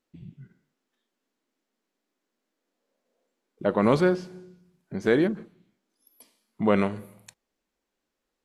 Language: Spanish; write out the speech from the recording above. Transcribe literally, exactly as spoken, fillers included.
¿La conoces? ¿En serio? Bueno,